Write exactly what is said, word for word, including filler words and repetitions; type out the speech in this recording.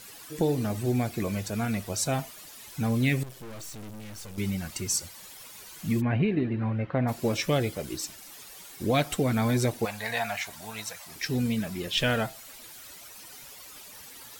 upepo unavuma kilomita nane kwa saa na unyevu kwa asilimia sabini na tisa. Juma hili linaonekana kuwa shwari kabisa. Watu wanaweza kuendelea na shughuli za kiuchumi na biashara